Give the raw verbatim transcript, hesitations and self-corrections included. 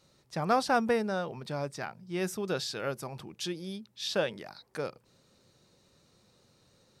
讲到扇贝呢，我们就要讲耶稣的十二宗徒之一圣雅各。